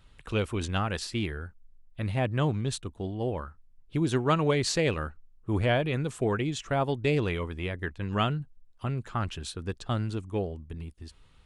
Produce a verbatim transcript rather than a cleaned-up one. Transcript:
Cliff was not a seer and had no mystical lore. He was a runaway sailor who had, in the forties, traveled daily over the Egerton Run, unconscious of the tons of gold beneath his